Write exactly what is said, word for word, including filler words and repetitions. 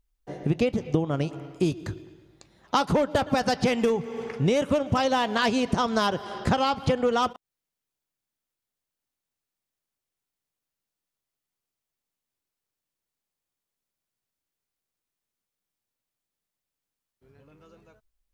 Wicket दोन आणि एक. अखोट टप्प्याचा चेंडू निरखून पाहिला नाही थांबणार. खराब चेंडूला